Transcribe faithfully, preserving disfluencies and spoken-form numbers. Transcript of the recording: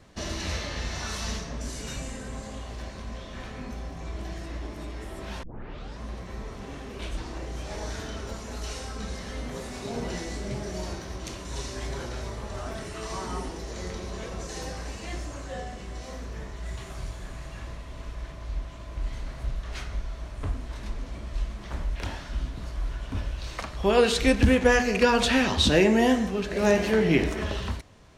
Well, it's good to be back at God's house. Amen. We're glad you're here.